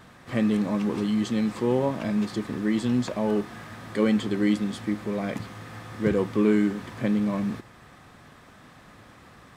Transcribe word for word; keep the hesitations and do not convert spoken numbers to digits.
depending on what they're using him for, and there's different reasons. I'll go into the reasons people like red or blue depending on